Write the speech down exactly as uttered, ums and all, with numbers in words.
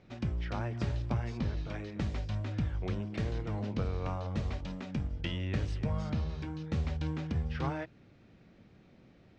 Try to find a place we can all belong. Be as one. Try.